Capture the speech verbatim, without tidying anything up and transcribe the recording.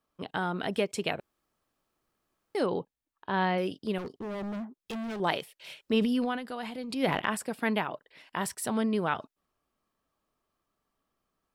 um, a get together. Uh, you know, in, in your life, maybe you want to go ahead and do that. Ask a friend out, ask someone new out.